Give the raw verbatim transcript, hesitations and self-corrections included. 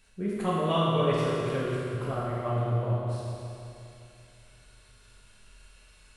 We've come a long way, said the coachman, climbing onto the box.